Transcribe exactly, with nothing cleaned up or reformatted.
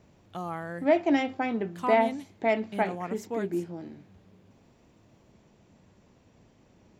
are Where can I find the best pan fried crispy bee hoon?